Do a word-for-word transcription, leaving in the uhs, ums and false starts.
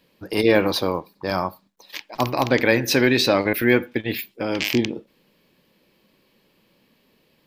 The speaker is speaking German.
Eher, also ja, an, an der Grenze würde ich sagen. Früher bin ich äh, viel